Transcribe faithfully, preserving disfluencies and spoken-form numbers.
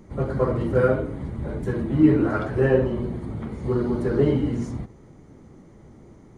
أكبر مثال التدبير العقلاني والمتميز